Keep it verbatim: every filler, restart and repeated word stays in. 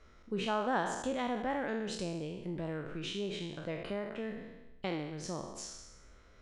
We shall thus get at a better understanding and better appreciation of their character and their results.